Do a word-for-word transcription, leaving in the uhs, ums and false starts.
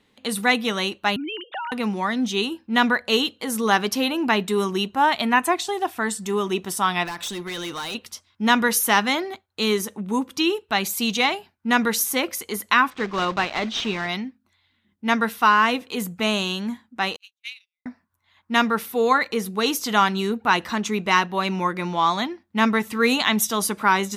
is Regulate by and Warren G. Number eight is Levitating by Dua Lipa, and that's actually the first Dua Lipa song I've actually really liked. Number seven is Whoopty by C J. Number six is Afterglow by Ed Sheeran. Number five is Bang by A J R. Number four is Wasted on You by country bad boy Morgan Wallen. Number three, I'm Still Surprised